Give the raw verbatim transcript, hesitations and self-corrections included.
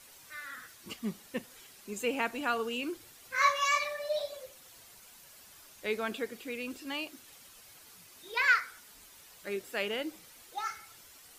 You say Happy Halloween? Happy Halloween! Are you going trick-or-treating tonight? Yeah. Are you excited?